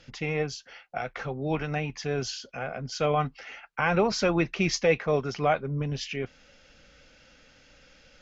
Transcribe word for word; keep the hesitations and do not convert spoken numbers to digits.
volunteers, uh, coordinators, uh, and so on, and also with key stakeholders like the Ministry of